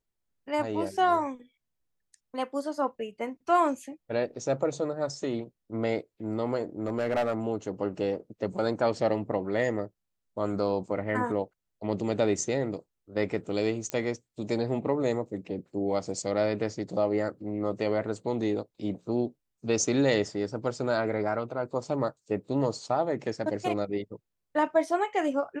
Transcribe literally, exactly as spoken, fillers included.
Le Ay, ay, ay. puso, le puso sopita. Entonces, Pero esas personas así me, no me, no me agradan mucho porque te pueden causar un problema cuando, por ah, ejemplo, como tú me estás diciendo, de que tú le dijiste que tú tienes un problema porque tu asesora de tesis todavía no te había respondido y tú decirle eso y esa persona agregar otra cosa más que tú no sabes que esa porque persona dijo. la persona que dijo,